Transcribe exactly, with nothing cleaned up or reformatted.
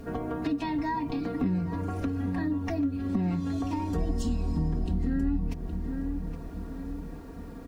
Bitter garden. Mm. Pumpkin. Mm. Cabbage.